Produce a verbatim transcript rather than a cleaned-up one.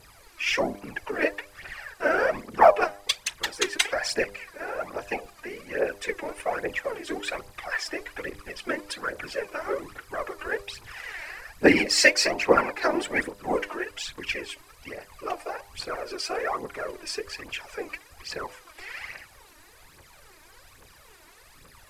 shortened grip, um, rubber, whereas these are plastic. Um, I think the uh, two point five inch one is also plastic, but it, it's meant to represent the Hogue rubber grips. The six inch one comes with wood grips, which is, yeah, love that. So as I say, I would go with the six inch, I think, myself.